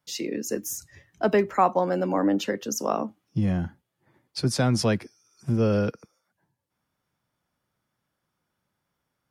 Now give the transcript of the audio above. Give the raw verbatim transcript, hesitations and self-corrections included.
issues. It's a big problem in the Mormon church as well. Yeah. So it sounds like the